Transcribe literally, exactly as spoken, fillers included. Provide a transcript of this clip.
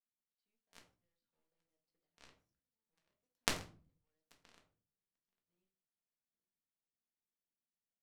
two factors holding them to the house. One at the time and one at the end. These